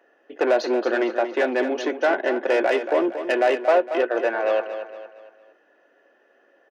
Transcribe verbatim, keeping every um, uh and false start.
La sincronización de música entre el iPhone, el iPad y el ordenador.